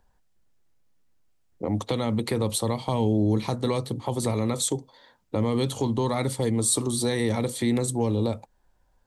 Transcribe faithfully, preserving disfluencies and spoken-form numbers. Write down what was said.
أنا مقتنع بكده بصراحة، ولحد دلوقتي محافظ على نفسه. لما بيدخل دور عارف هيمثله ازاي، عارف يناسبه ولا لا.